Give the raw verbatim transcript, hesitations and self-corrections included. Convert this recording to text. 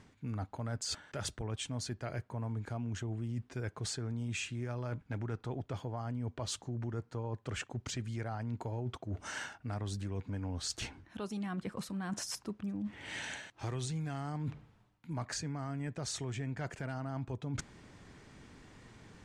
nakonec ta společnost i ta ekonomika můžou být jako silnější, ale nebude to utahování opasků, bude to trošku přivírání kohoutků na rozdíl od minulosti. Hrozí nám těch osmnáct stupňů? Hrozí nám maximálně ta složenka, která nám potom